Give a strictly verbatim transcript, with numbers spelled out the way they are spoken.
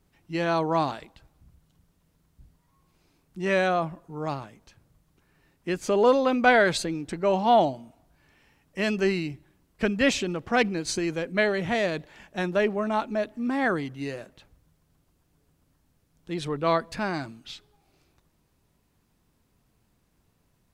Yeah, right. Yeah, right. It's a little embarrassing to go home in the condition of pregnancy that Mary had, and they were not met married yet. These were dark times.